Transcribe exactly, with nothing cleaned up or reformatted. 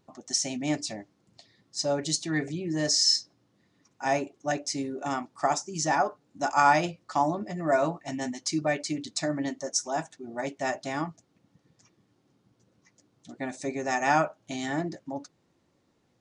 up with the same answer. So just to review this, I like to um, cross these out, the I column and row, and then the two by two determinant that's left, we write that down. We're going to figure that out and multiply.